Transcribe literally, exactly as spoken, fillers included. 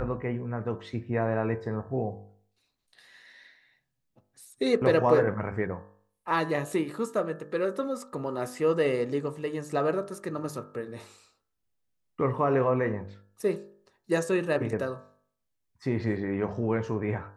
que hay una toxicidad de la leche en el jugo. Sí, Los pero jugadores, pues... me refiero. Ah, ya, sí, justamente. Pero esto es como nació de League of Legends. La verdad es que no me sorprende. ¿Tú has jugado a League of Legends? Sí, ya estoy Y que- rehabilitado. Sí, sí, sí, yo jugué en su día.